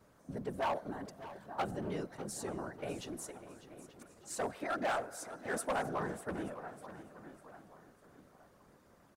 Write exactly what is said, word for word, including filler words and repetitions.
the development of the new consumer agency. So here goes. Here's what I've learned from you.